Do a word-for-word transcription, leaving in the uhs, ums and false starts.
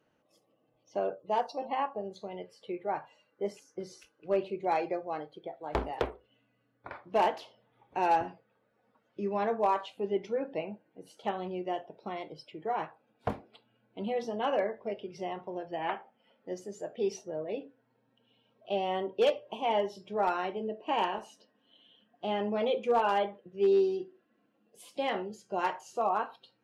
So that's what happens when it's too dry. This is way too dry. You don't want it to get like that. But uh, you want to watch for the drooping. It's telling you that the plant is too dry. And here's another quick example of that. This is a peace lily. And it has dried in the past. And when it dried, the stems got soft